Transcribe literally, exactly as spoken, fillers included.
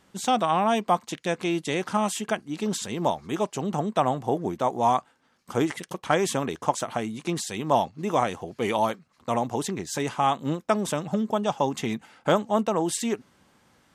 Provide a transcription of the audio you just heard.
沙特阿拉伯籍嘅記者卡舒吉已經死亡。美國總統特朗普回答話，佢睇起上嚟確實係已經死亡，呢個係好悲哀。特朗普星期四下午登上空軍一號前，響安德魯斯